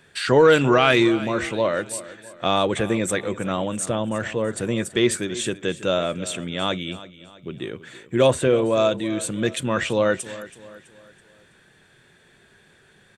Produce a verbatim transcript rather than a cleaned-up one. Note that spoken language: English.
Shorin Ryu martial arts, uh, which I think is like Okinawan style martial arts. I think it's basically the shit that uh, Mister Miyagi would do. He'd also uh, do some mixed martial arts.